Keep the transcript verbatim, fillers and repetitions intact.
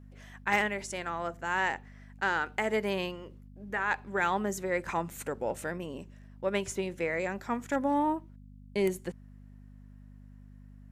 I understand all of that. Um, editing, that realm is very comfortable for me. What makes me very uncomfortable is the